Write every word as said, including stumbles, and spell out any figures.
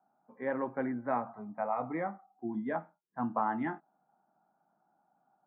Era localizzato in Calabria, Puglia, Campania